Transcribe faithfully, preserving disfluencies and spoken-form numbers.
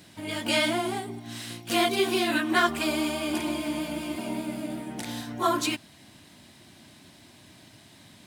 Again, can't you hear him knocking? Won't you?